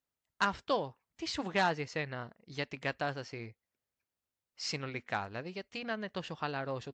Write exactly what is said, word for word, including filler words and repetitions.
Αυτό τι σου βγάζει εσένα για την κατάσταση συνολικά? Δηλαδή, γιατί να είναι τόσο χαλαρός ο